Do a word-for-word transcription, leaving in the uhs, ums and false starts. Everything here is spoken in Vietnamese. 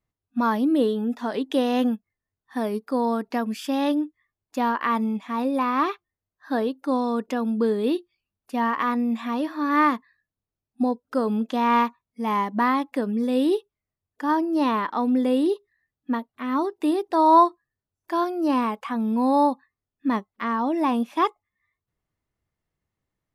mỏi miệng thổi kèn. Hỡi cô trồng sen, cho anh hái lá. Hỡi cô trồng bưởi, cho anh hái hoa. Một cụm cà là ba cụm lý. Con nhà ông Lý, mặc áo tía tô. Con nhà thằng Ngô, mặc áo lang khách.